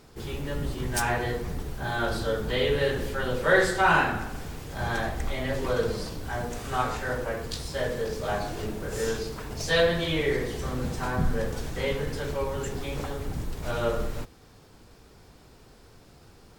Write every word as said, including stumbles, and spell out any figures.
Kingdoms united. Uh, so David, for the first time, uh, and it was, I'm not sure if I said this last week, but it was seven years from the time that David took over the kingdom of